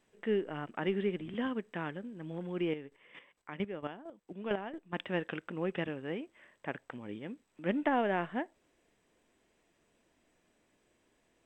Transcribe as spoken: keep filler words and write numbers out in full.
அறிகுறிகள் இல்லாவிட்டாலும் இந்த முகமூடியை அணிபவா உங்களால் மற்றவர்களுக்கு நோய் பெறுவதை தடுக்க முடியும். இரண்டாவதாக